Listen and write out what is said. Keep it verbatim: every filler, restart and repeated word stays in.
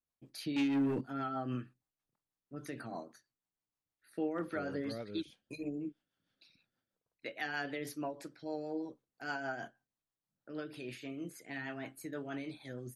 to, um, what's it called? Four Brothers. Four Brothers. Uh, there's multiple uh, locations, and I went to the one in Hills